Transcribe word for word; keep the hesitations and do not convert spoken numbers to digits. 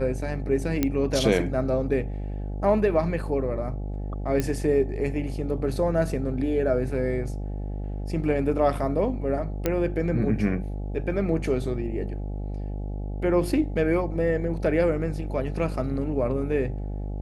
de esas empresas y luego te van sí. asignando a donde, a donde vas mejor, ¿verdad? A veces es dirigiendo personas, siendo un líder, a veces simplemente trabajando, ¿verdad? Pero depende uh-huh. mucho, depende mucho de eso, diría yo. Pero sí, me veo, me, me gustaría verme en cinco años trabajando en un lugar donde